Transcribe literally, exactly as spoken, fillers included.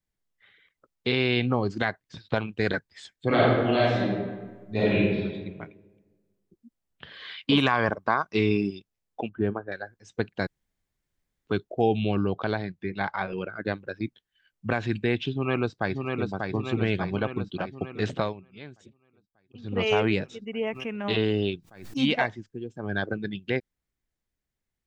Eh, no, es gratis, es totalmente gratis. Claro, un asilo de Sí, si no ricos. estoy mal. Y la verdad, eh, cumplió demasiadas expectativas. Fue como loca la gente, la adora allá en Brasil. Brasil, de hecho, es uno de los países que más consume, digamos, la cultura pop estadounidense. Por si no Increíble, ¿quién sabías. diría que no? Eh, y Y ya, así es que ellos también aprenden inglés.